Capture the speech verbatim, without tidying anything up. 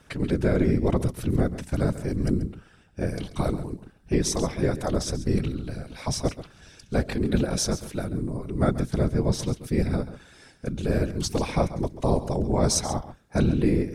الحكم الإداري وردت في المادة ثلاثة من القانون، هي صلاحيات على سبيل الحصر، لكن للأسف لأنه المادة ثلاثة وصلت فيها المصطلحات مطاطة وواسعة، هل